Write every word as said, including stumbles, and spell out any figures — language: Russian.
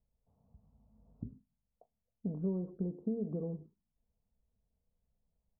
джой включи игру